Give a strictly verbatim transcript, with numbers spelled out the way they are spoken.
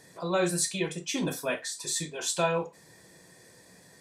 allows the skier to tune the flex to suit their style.